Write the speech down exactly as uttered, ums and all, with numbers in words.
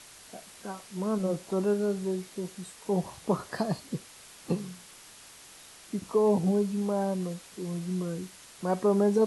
Mano, todas as vezes que eu fiz ficou porcaria. Ficou ruim demais, mano. Ficou ruim demais. Mas pelo menos eu